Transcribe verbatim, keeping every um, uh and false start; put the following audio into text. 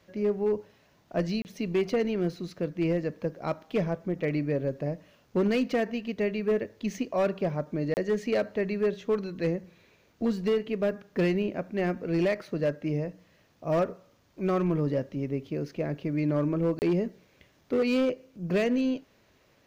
है वो अजीब सी बेचैनी महसूस करती है जब तक आपके हाथ में टेडी बेयर रहता है। वो नहीं चाहती कि टेडी बेयर किसी और के हाथ में जाए। जैसे ही आप टेडी बेयर छोड़ देते हैं उस देर के बाद ग्रैनी अपने आप रिलैक्स हो जाती है और नॉर्मल हो जाती है। देखिए उसकी आंखें भी नॉर्मल हो गई है। तो ये ग्रैनी